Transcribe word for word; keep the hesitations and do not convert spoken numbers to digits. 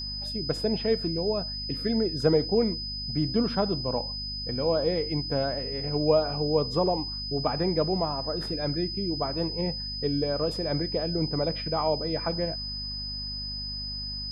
نفسي، بس انا شايف اللي هو الفيلم زي ما يكون بيديله شهاده براءه، اللي هو ايه انت إيه هو هو اتظلم، وبعدين جابوه مع الرئيس الامريكي، وبعدين ايه الرئيس الامريكي قال له انت مالكش دعوه باي حاجه.